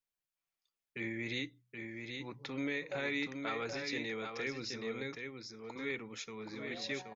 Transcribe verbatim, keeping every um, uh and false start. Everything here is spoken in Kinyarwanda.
Ibi biri butume hari abazikeneye batari buzibone kubera ubushobozi buke